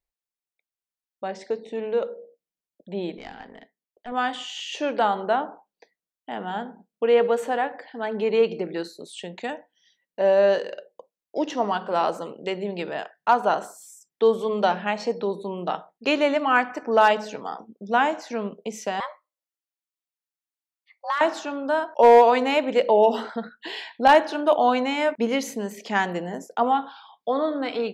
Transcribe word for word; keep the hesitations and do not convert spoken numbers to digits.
Başka türlü değil yani. Hemen şuradan da hemen buraya basarak hemen geriye gidebiliyorsunuz çünkü. Ee, uçmamak lazım dediğim gibi. Az az. Dozunda. Her şey dozunda. Gelelim artık Lightroom'a. Lightroom ise Lightroom'da o oynayabilir o Lightroom'da oynayabilirsiniz kendiniz ama onunla ilgili